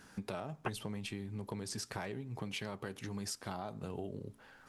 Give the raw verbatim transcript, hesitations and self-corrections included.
tá? Principalmente no começo de Skyrim, quando chegava perto de uma escada ou